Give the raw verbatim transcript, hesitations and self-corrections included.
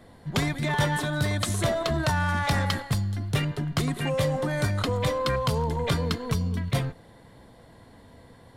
We've got to live some life before we're cold.